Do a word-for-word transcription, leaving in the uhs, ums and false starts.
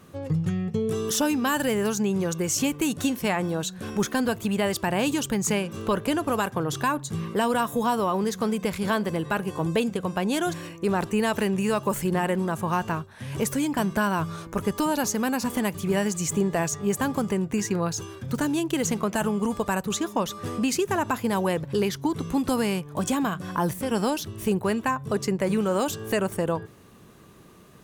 Soy madre de dos niños de siete y quince años. Buscando actividades para ellos pensé, ¿por qué no probar con los Scouts? Laura ha jugado a un escondite gigante en el parque con veinte compañeros y Martina ha aprendido a cocinar en una fogata. Estoy encantada porque todas las semanas hacen actividades distintas y están contentísimos. ¿Tú también quieres encontrar un grupo para tus hijos? Visita la página web lescout punto be o llama al cero dos cincuenta ochenta y uno dos cero cero.